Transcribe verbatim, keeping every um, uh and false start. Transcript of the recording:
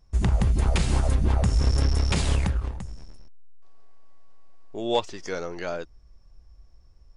What is going on, guys?